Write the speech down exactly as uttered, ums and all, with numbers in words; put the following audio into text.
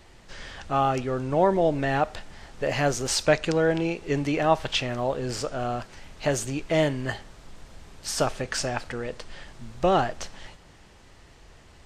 Uh, your normal map that has the specular in the, in the alpha channel is uh, has the N suffix after it. But